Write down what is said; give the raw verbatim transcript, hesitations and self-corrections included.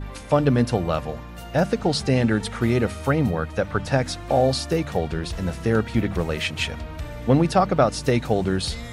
Fundamental level, ethical standards create a framework that protects all stakeholders in the therapeutic relationship. When we talk about stakeholders,